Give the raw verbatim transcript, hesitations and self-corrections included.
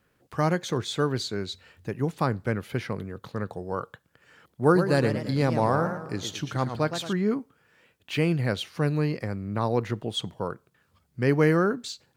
products or services that you'll find beneficial in your clinical work. Worried that an E M R is too complex for you? Jane has friendly and knowledgeable support. Mayway Herbs